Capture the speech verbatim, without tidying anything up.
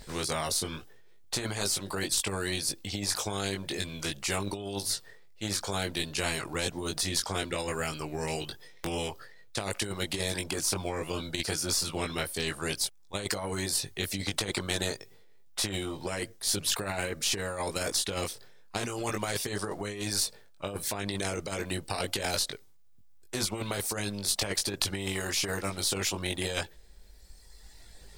It was awesome. Tim has some great stories. He's climbed in the jungles. He's climbed in giant redwoods. He's climbed all around the world. We'll talk to him again and get some more of them because this is one of my favorites. Like always, if you could take a minute to like, subscribe, share, all that stuff. I know one of my favorite ways of finding out about a new podcast is when my friends text it to me or share it on the social media.